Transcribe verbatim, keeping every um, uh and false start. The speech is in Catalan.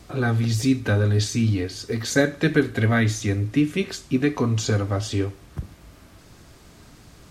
la visita de les illes, excepte per treballs científics i de conservació.